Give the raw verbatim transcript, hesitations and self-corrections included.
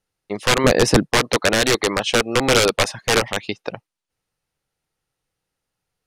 Informe es el puerto canario que mayor número de pasajeros registra.